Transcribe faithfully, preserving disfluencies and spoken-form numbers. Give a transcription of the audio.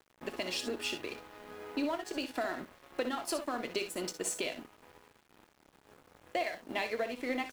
the finished loop should be. You want it to be firm, but not so firm it digs into the skin. There, now you're ready for your next